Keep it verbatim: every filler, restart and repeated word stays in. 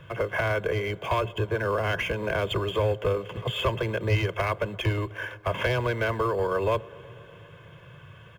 have had a positive interaction as a result of something that may have happened to a family member or a loved